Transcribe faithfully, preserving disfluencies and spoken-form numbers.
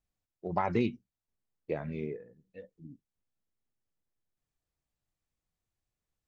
وبعدين يعني